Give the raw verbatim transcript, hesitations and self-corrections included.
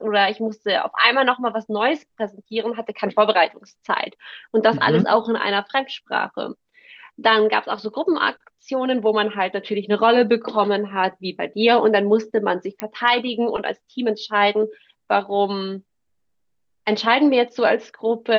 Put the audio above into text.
oder ich musste auf einmal nochmal was Neues präsentieren, hatte keine Vorbereitungszeit. Und das mhm. alles auch in einer Fremdsprache. Dann gab es auch so Gruppenaktionen, wo man halt natürlich eine Rolle bekommen hat, wie bei dir. Und dann musste man sich verteidigen und als Team entscheiden, warum entscheiden wir jetzt so als Gruppe,